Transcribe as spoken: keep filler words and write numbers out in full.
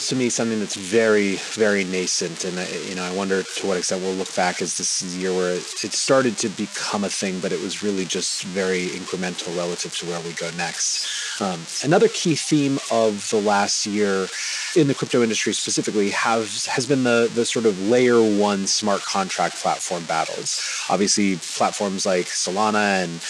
to me something that's very, very nascent, and I, you know, I wonder to what extent we'll look back as this year where it, it started to become a thing, but it was really just very incremental relative to where we go next. Um, another key theme of the last year in the crypto industry specifically has has been the the sort of layer one smart contract platform battles. Obviously, platforms like Solana and